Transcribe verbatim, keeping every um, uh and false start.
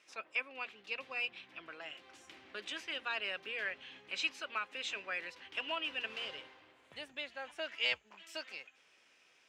so everyone can get away and relax. But Juicy invited Abira, and she took my fishing waders and won't even admit it. This bitch done took it. Took it.